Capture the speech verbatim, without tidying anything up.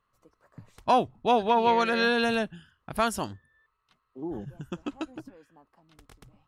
Stick percussion. Oh, whoa, whoa, whoa, whoa, la, la, la, la. I found something. Ooh. The hairdresser is not coming today.